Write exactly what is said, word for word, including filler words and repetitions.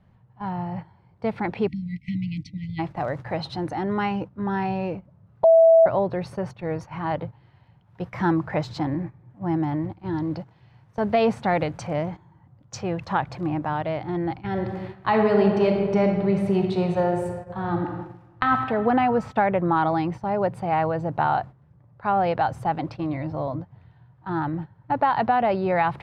uh, different people were coming into my life that were Christians, and my my older sisters had become Christian women, and so they started to to talk to me about it, and and I really did did receive Jesus um, after when I was started modeling. So I would say I was about probably about seventeen years old, um, about about a year after